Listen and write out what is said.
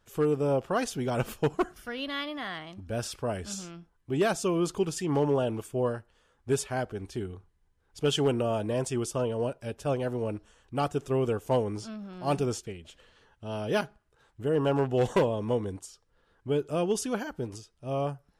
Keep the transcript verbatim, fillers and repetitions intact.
for the price we got it for. Free ninety-nine. Best price. Mm-hmm. But yeah, so it was cool to see Momoland before this happened too. Especially when uh, Nancy was telling uh, telling everyone not to throw their phones mm-hmm. onto the stage. Uh, yeah, very memorable uh, moments. But uh, we'll see what happens. Uh,